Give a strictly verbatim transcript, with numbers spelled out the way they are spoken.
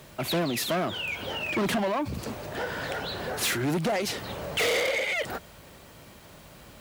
My family's farm. Do you want to come along? Through the gate.